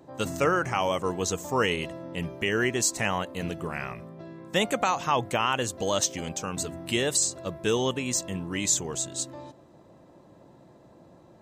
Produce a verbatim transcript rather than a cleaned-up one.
The third, however, was afraid and buried his talent in the ground. Think about how God has blessed you in terms of gifts, abilities, and resources.